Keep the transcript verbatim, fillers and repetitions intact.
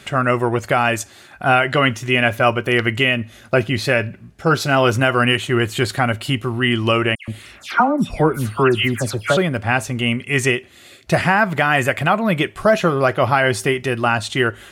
turnover with guys uh, going to the N F L, but they have, again, like you said, personnel is never an issue. It's just kind of keep reloading. How important for a defense, especially in the passing game, is it to have guys that can not only get pressure like Ohio State did last year,